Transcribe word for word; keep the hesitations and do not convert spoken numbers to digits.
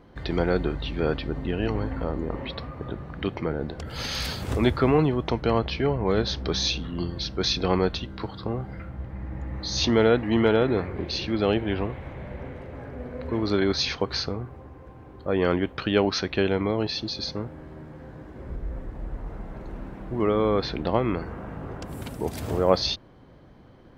T'es malade, tu vas, tu vas te guérir, ouais. Ah merde, putain, il y a d'autres malades. On est comment au niveau de température? Ouais, c'est pas si, c'est pas si dramatique pourtant. six malades, huit malades. Et si vous arrivez les gens? Pourquoi vous avez aussi froid que ça? Ah, il y a un lieu de prière où Sakai est la mort ici, c'est ça? Ouh là là, c'est le drame. Bon, on verra si.